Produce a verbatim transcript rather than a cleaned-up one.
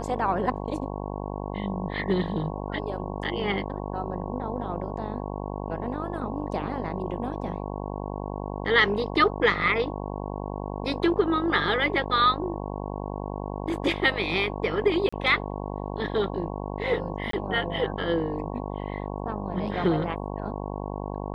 sẽ đòi lại. Bây giờ mình Phải ra rồi mình cũng đâu có đòi được ta. Rồi nó nói nó không trả là làm gì được nó trời. đã làm di chúc lại, di chúc cái món nợ đó cho con. Cha mẹ chỗ thiếu gì cách. Ừ, xong rồi, ừ. xong rồi lại còn lại lại nữa.